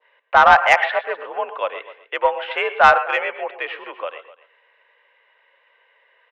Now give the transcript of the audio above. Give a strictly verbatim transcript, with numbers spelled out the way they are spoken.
তারা একসাথে ভ্রমণ করে এবং সে তার প্রেমে পড়তে শুরু করে।